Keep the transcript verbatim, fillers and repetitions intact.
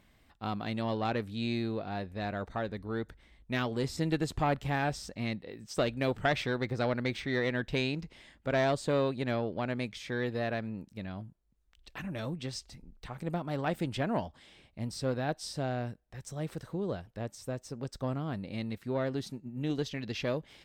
Um, I know a lot of you uh, that are part of the group now listen to this podcast, and it's like no pressure because I want to make sure you're entertained. But I also, you know, want to make sure that I'm, you know, I don't know, just talking about my life in general. And so that's uh, that's Life with Hula. That's that's what's going on. And if you are a listen, new listener to the show,